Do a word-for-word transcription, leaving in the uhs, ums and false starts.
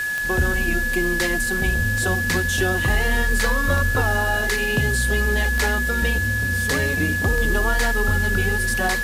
But only you can dance for me. So put your hands on my body and swing that crown for me. Baby, you know I love it when the music's loud.